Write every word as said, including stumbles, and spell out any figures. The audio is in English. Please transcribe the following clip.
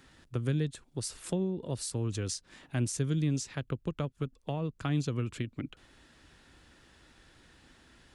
The village was full of soldiers, and civilians had to put up with all kinds of ill treatment.